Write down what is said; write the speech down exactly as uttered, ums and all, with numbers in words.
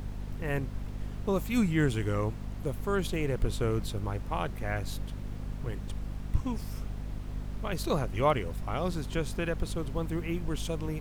And, well, a few years ago, the first eight episodes of my podcast went poof. Well, I still have the audio files, it's just that episodes one through eight were suddenly